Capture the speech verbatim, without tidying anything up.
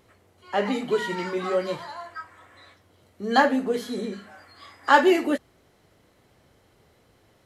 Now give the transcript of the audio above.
Abi Goshi ni millionnaire. Nabi Goshi. Abi Goshi.